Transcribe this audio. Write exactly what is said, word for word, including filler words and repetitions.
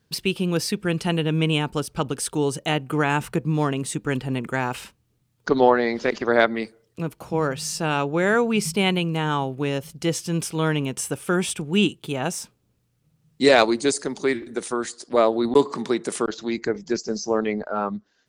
speaking with Superintendent of Minneapolis Public Schools, Ed Graff. Good morning, Superintendent Graff. Good morning. Thank you for having me. Of course. Uh, where are we standing now with distance learning? It's the first week, yes? Yeah, we just completed the first, well, we will complete the first week of distance learning um,